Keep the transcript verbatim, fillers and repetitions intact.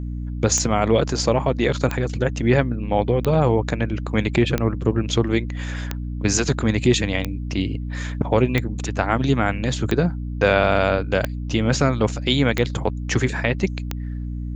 بس مع الوقت الصراحة دي أكتر حاجة طلعت بيها من الموضوع ده، هو كان الكوميونيكيشن والبروبلم سولفينج، بالذات الكوميونيكيشن. يعني انت حوار انك بتتعاملي مع الناس وكده، ده ده انت مثلا لو في اي مجال تحط تشوفيه في حياتك،